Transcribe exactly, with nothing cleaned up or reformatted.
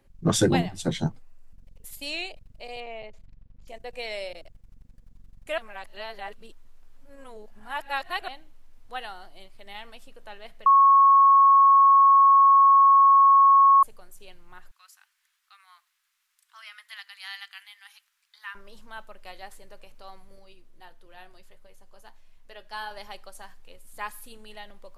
No sé cómo Bueno, es allá. sí, eh, siento que creo que me la creo ya vi. No, acá, acá también. Bueno, en general en México tal vez, pero se consiguen más cosas. Como, obviamente la calidad de la carne no es la misma porque allá siento que es todo muy natural, muy fresco y esas cosas, pero cada vez hay cosas que se asimilan un poco